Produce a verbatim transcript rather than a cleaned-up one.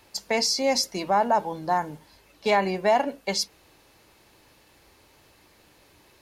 Espècie estival abundant, que a l'hivern és